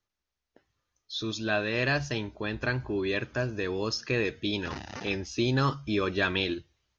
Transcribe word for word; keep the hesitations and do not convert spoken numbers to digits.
Sus laderas se encuentran cubiertas de bosque de pino, encino y oyamel.